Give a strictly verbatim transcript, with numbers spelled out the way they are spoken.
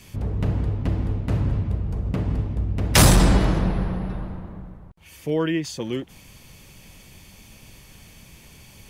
forty, salute.